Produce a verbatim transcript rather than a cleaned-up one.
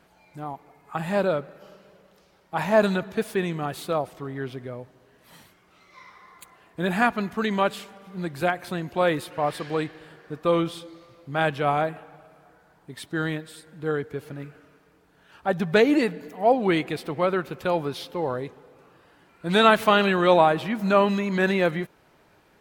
Now, I had a, I had an epiphany myself three years ago. And it happened pretty much in the exact same place, possibly, that those magi experienced their epiphany. I debated all week as to whether to tell this story. And then I finally realized, you've known me, many of you,